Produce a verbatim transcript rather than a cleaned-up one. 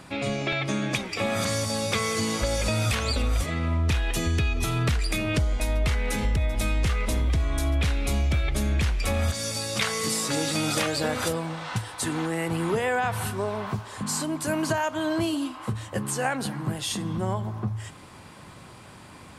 Decisions as I go to anywhere I flow. Sometimes I believe, at times I'm rational.